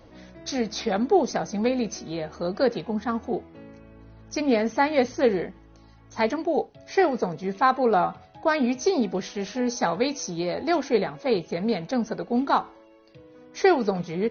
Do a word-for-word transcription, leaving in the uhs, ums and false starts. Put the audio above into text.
至全部小型微利企业和个体工商户。今年三月四日，财政部、税务总局发布了关于进一步实施小微企业六税两费减免政策的公告。税务总局